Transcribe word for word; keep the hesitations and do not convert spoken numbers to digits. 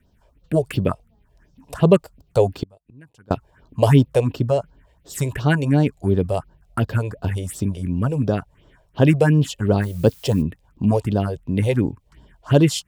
ꯄꯣꯛꯈꯤꯕ, ꯊꯕꯛ ꯇꯧꯈꯤꯕ ꯅꯠꯇ꯭ꯔꯒ ꯃꯍꯩ ꯇꯝꯈꯤꯕ ꯁꯤꯡꯊꯥꯅꯤꯡꯉꯥꯏ ꯑꯣꯏꯔꯕ ꯑꯈꯪ ꯑꯍꯩꯁꯤꯡꯒꯤ ꯃꯅꯨꯡꯗ ꯍꯔꯤꯕꯟꯁ ꯔꯥꯏ ꯕच्ꯆꯟ, ꯃꯣꯇꯤꯂꯥꯜ ꯅꯦꯍꯔꯨ, ꯍꯔꯤꯁ